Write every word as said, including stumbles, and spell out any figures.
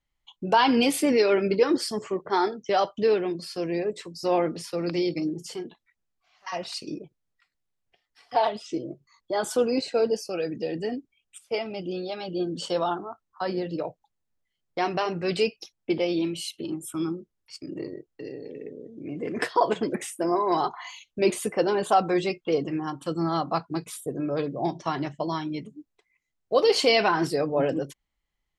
Ben ne seviyorum biliyor musun Furkan? Cevaplıyorum bu soruyu. Çok zor bir soru değil benim için. Her şeyi. Her şeyi. Yani soruyu şöyle sorabilirdin. Sevmediğin, yemediğin bir şey var mı? Hayır, yok. Yani ben böcek bile yemiş bir insanım. Şimdi e, midemi kaldırmak istemem ama Meksika'da mesela böcek de yedim. Yani tadına bakmak istedim. Böyle bir on tane falan yedim. O da şeye benziyor bu arada.